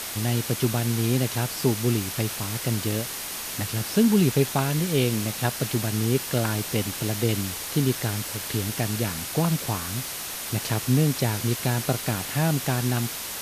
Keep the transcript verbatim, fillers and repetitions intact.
ในปัจจุบันนี้นะครับสูบบุหรี่ไฟฟ้ากันเยอะนะครับซึ่งบุหรี่ไฟฟ้านี่เองนะครับปัจจุบันนี้กลายเป็นประเด็นที่มีการถกเถียงกันอย่างกว้างขวางนะครับเนื่องจากมีการประกาศห้ามการนำ